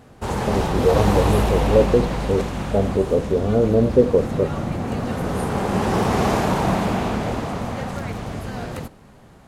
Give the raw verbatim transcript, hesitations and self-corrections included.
Considerando muchos bloques es computacionalmente costoso.